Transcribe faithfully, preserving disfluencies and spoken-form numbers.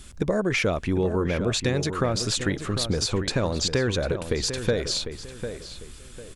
The barber shop, you will remember, stands across the street from Smith's Hotel and stares at it face to face.